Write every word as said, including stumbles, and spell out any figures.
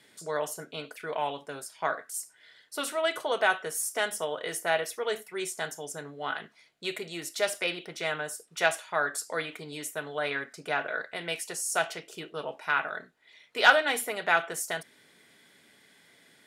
swirl some ink through all of those hearts. So what's really cool about this stencil is that it's really three stencils in one. You could use just baby pajamas, just hearts, or you can use them layered together. It makes just such a cute little pattern. The other nice thing about this stencil